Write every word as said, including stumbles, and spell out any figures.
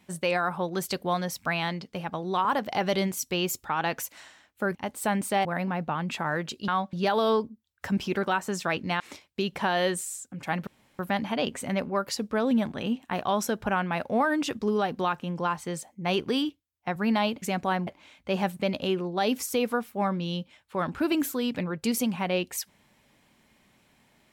They are a holistic wellness brand. They have a lot of evidence-based products. For at Sunset, wearing my Bond Charge, you know, yellow computer glasses right now because I'm trying to prevent headaches, and it works brilliantly. I also put on my orange blue light blocking glasses nightly, every night. Example, I'm, they have been a lifesaver for me for improving sleep and reducing headaches.